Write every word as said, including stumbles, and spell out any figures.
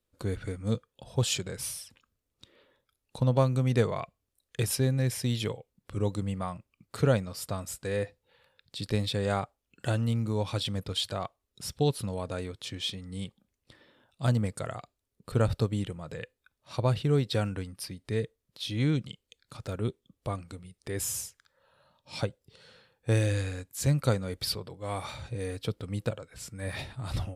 エフエム ホッシュです。この番組では エスエヌエス 以上ブログ未満くらいのスタンスで自転車やランニングをはじめとしたスポーツの話題を中心にアニメからクラフトビールまで幅広いジャンルについて自由に語る番組です。はい、えー、前回のエピソードが、えー、ちょっと見たらですね、あの